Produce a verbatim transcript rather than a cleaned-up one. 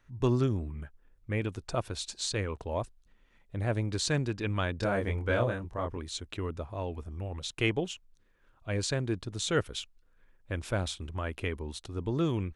balloon made of the toughest sailcloth, and having descended in my diving bell and properly secured the hull with enormous cables, I ascended to the surface and fastened my cables to the balloon